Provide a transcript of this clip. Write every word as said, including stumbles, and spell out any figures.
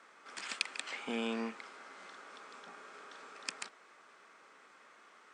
Ping.